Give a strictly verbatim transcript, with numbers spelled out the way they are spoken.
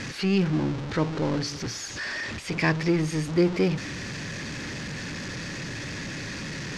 firmam propósitos, cicatrizes determinadas.